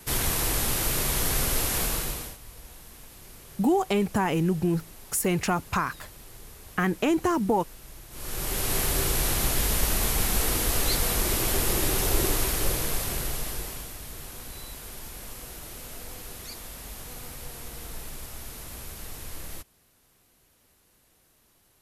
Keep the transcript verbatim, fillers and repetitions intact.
Go enter Enugu Central Park and enter bus.